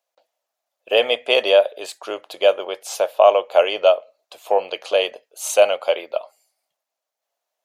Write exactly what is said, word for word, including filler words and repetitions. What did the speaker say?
Remipedia is grouped together with Cephalocarida to form the clade Xenocarida.